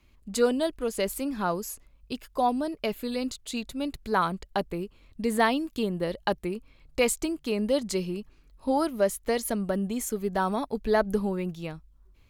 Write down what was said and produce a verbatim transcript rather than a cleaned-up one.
General processing house, ਇੱਕ common effluent treatment plant ਅਤੇ design ਕੇਂਦਰ ਅਤੇ ਟੈਸਟਿੰਗ ਕੇਂਦਰ ਜਿਹੇ ਹੋਰ ਵਸਤਰ ਸੰਬੰਧੀ ਸੁਵਿਧਾਵਾਂ ਉਪਲਬਧ ਹੋਵੇਗੀਆਂ।